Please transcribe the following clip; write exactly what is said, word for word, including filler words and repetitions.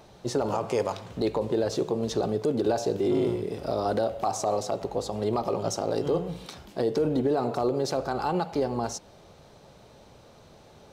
Islam. Oke, okay, Bang. Di kompilasi hukum Islam itu jelas ya di hmm. uh, ada pasal seratus lima kalau nggak salah itu. Hmm. Itu dibilang kalau misalkan anak yang masih